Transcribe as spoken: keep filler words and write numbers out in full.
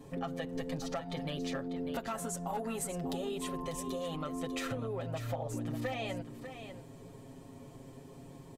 of the, the constructed nature. Picasso's always engaged with this game of the true and the false, the vain.